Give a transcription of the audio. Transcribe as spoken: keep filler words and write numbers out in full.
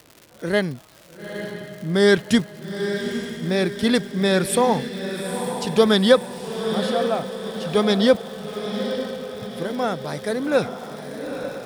ren meilleur tube meilleur clip meilleur son ci domaine yëpp macha allah ci domaine yëpp vraiment Baye Karim la